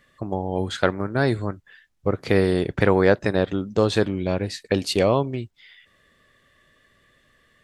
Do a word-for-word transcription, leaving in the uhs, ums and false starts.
como buscarme un iPhone, porque, pero voy a tener dos celulares, el Xiaomi